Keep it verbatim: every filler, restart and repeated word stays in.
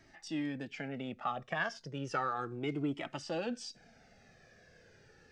to the Trinity podcast. These are our midweek episodes.